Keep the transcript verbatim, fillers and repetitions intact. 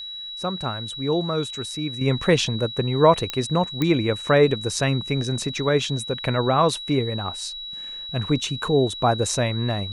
Sometimes we almost receive the impression that the neurotic is not really afraid of the same things and situations that can arouse fear in us, and which he calls by the same name.